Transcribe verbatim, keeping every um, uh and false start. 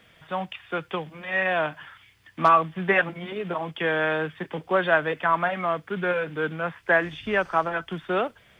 qui se tournait euh, mardi dernier. Donc, euh, c'est pourquoi j'avais quand même un peu de, de nostalgie à travers tout ça.